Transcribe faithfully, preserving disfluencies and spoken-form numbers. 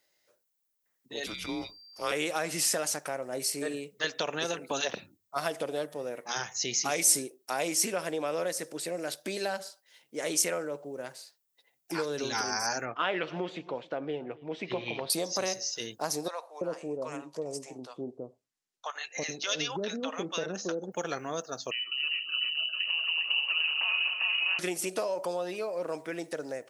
Del, ahí, ahí sí se la sacaron, ahí sí. Del, del torneo del poder. Ajá, el torneo del poder. Ah, sí, sí. Ahí sí, sí ahí sí los animadores se pusieron las pilas y ahí hicieron locuras. Y lo ah, de los claro. Ah, y los músicos también, los músicos sí, como siempre, sí, sí, sí. haciendo locuras con, con el Ultra Instinto. Con el, el, yo digo yo que el torneo del poder destacó por la nueva transformación. El Ultra Instinto, como digo, rompió el internet.